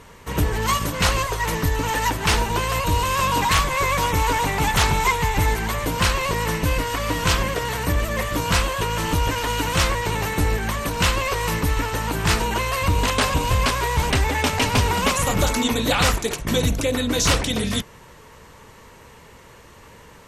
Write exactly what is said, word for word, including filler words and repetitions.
صدقني من اللي عرفتك مريض كان المشاكل اللي